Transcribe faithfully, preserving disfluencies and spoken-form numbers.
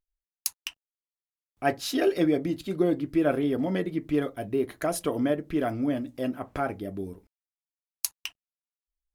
achiel ewi abich kigoyo gi piero ariyo momed gi piero adek kasto omed piero ang'wen en apar gi aboro.